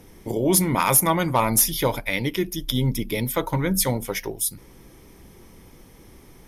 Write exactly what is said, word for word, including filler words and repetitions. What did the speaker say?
Rosen Maßnahmen waren sicher auch einige, die gegen die Genfer Konvention verstoßen.